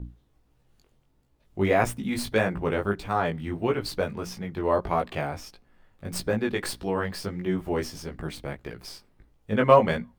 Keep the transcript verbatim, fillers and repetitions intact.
We ask that you spend whatever time you would have spent listening to our podcast and spend it exploring some new voices and perspectives. In a moment,